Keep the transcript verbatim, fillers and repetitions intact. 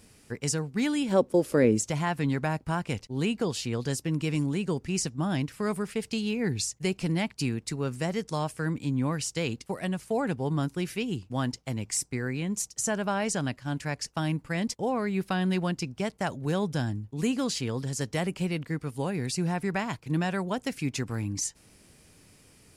is a really helpful phrase to have in your back pocket. Legal Shield has been giving legal peace of mind for over fifty years. They connect you to a vetted law firm in your state for an affordable monthly fee. Want an experienced set of eyes on a contract's fine print, or you finally want to get that will done? Legal Shield has a dedicated group of lawyers who have your back, no matter what the future brings.